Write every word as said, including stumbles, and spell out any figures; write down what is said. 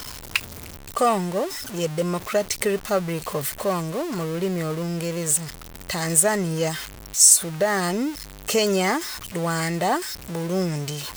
Congo ye Democratic Republic of Congo mu lulimi Olungereza, Tanzania, Sudan, Kenya, Rwanda, Burundi.